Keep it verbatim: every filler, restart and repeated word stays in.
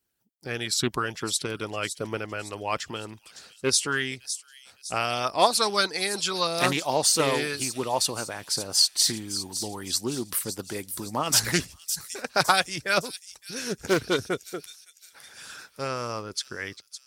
and he's super interested in like the Minutemen and the Watchmen history. Uh, also, when Angela and he also is... he would also have access to Laurie's lube for the big blue monster. Yep. Oh, that's great.